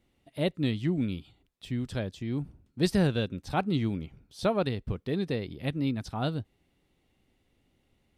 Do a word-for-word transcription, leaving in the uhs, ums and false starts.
attende juni tyve treogtyve. Hvis det havde været den trettende juni, så var det på denne dag i atten enogtredive,